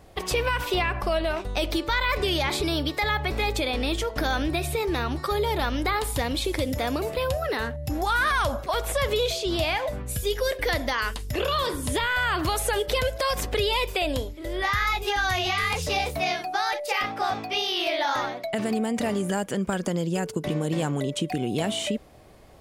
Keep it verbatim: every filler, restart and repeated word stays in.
Ce va fi acolo? Echipa Radio Iași ne invită la petrecere. Ne jucăm, desenăm, colorăm, dansăm și cântăm împreună. Wow! Pot să vin și eu? Sigur că da! Grozav! O să-mi chem toți prietenii! Radio Iași este vocea copiilor! Eveniment realizat în parteneriat cu Primăria Municipiului Iași și